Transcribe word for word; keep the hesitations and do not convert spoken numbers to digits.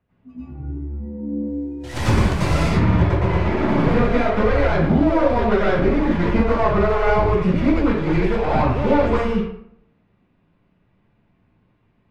Continue with you on four-way